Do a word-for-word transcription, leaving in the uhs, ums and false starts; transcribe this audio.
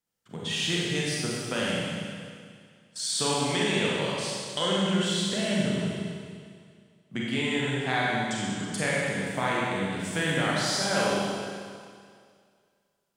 when shit hits the fan, so many of us, understandably, begin having to protect and fight and defend ourselves